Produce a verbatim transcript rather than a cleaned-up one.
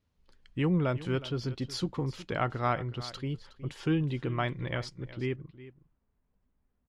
Junglandwirte sind die Zukunft der Agrarindustrie und füllen die Gemeinden erst mit Leben.